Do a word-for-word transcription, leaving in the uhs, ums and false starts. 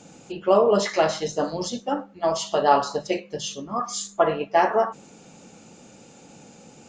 Inclou les classes de música, nous pedals d'efectes sonors per a guitarra i baix.